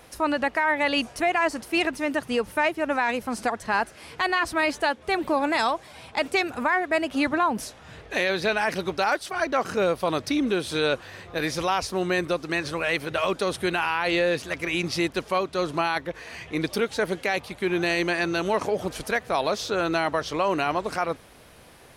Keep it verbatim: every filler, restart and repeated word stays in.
Van de Dakar Rally tweeduizend vierentwintig die op vijf januari van start gaat. En naast mij staat Tim Coronel. En Tim, waar ben ik hier beland? Nee, we zijn eigenlijk op de uitzwaaidag uh, van het team. Dus uh, ja, dit is het laatste moment dat de mensen nog even de auto's kunnen aaien. Lekker inzitten, foto's maken. In de trucks even een kijkje kunnen nemen. En uh, morgenochtend vertrekt alles uh, naar Barcelona. Want dan gaat het